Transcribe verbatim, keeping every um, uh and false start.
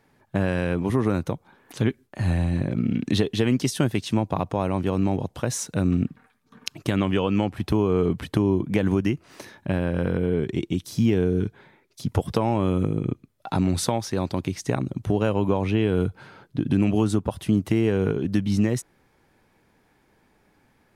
Euh, bonjour Jonathan. Salut. Euh, j'avais une question effectivement par rapport à l'environnement WordPress, euh, qui est un environnement plutôt, euh, plutôt galvaudé euh, et, et qui, euh, qui pourtant, euh, à mon sens et en tant qu'externe, pourrait regorger euh, de, de nombreuses opportunités euh, de business.